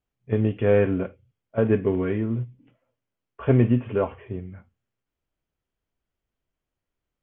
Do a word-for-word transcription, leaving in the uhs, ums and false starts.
et Michael Adebowale préméditent leur crime.